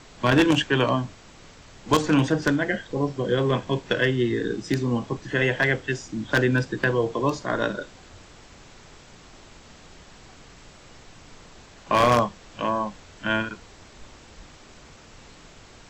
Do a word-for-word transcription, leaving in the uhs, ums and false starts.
ما دي المشكله اه. بص المسلسل نجح خلاص بقى، يلا نحط اي سيزون ونحط فيه اي حاجه بحيث نخلي الناس تتابع وخلاص على. اه اه, آه.